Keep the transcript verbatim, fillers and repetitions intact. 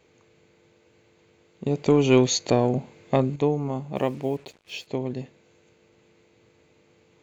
я тоже устал от дома работ что ли